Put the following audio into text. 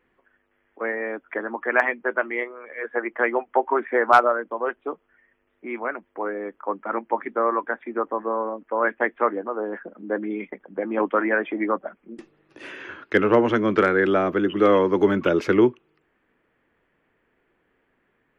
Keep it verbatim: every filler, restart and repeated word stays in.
pues queremos que la gente también eh, se distraiga un poco y se evada de todo esto. Y bueno, pues contar un poquito lo que ha sido todo toda esta historia, ¿no? De, de mi de mi autoría de Chirigota. ¿Qué nos vamos a encontrar en la película documental, Selú?